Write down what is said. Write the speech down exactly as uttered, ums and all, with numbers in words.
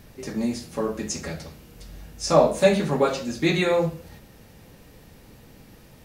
techniques for pizzicato. So, thank you for watching this video.